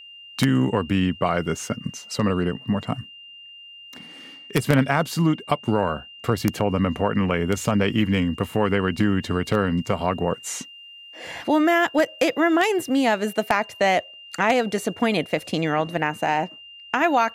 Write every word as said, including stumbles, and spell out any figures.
do or be by this sentence. So I'm going to read it one more time. It's been an absolute uproar, Percy told them importantly this Sunday evening before they were due to return to Hogwarts. Well, Matt, what it reminds me of is the fact that I have disappointed fifteen-year-old Vanessa. I walk